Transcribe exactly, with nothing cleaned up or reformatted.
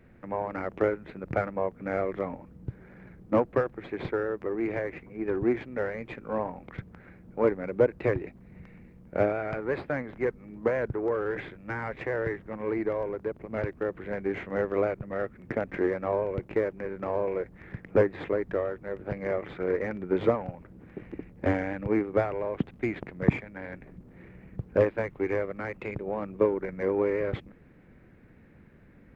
on our presence in the Panama Canal Zone. No purpose is served by rehashing either recent or ancient wrongs. Wait a minute, I better tell you. Uh, this thing's getting bad to worse, and now Cherry's going to lead all the diplomatic representatives from every Latin American country and all the cabinet and all the legislators and everything else uh, into the zone. And we've about lost the Peace Commission, and they think we'd have a nineteen to one vote in the O A S.